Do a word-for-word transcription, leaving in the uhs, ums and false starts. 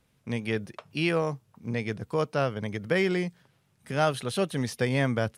נגד איו, נגד דקוטה ונגד ביילי, קרב שלשות שמסתיים